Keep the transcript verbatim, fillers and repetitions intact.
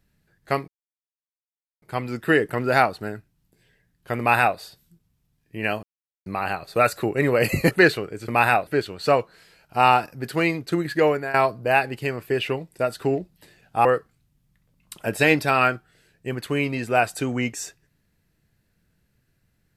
Come, come to the crib. Come to the house, man. Come to my house. You know, my house. So that's cool. Anyway, official. It's my house. Official. So uh, between two weeks ago and now, that became official. So that's cool. Uh, at the same time, in between these last two weeks,